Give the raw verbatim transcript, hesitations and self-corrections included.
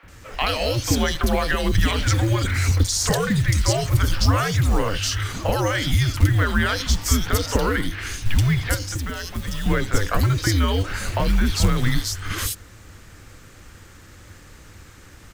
I also like to rock out with the young number one, starting things off with a Dragon Rush. Alright, he is putting my reaction to the test already. Do we test it back with the U, I think? I'm going to say no on this one at least.